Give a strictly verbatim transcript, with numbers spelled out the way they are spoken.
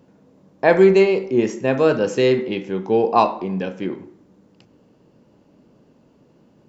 every day is never the same if you go out in the field